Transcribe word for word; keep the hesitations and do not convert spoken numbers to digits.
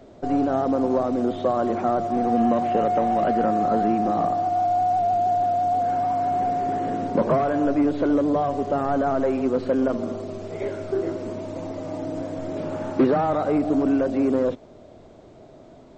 الذين آمنوا وعملوا الصالحات منهم مغفرة وأجرا عظيما. وقال النبي صلى الله تعالى عليه وسلم: إذا رأيتم الذين